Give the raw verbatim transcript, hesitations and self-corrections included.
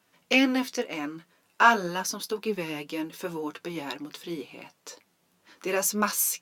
En efter en, alla som stod i vägen för vårt begär mot frihet. Deras masker